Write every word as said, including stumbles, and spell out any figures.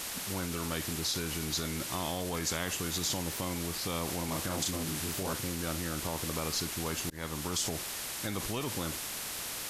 when they're making decisions. And I always, actually, was just on the phone with uh, one of my council members before I came down here and talking about a situation we have in Bristol and the political imp-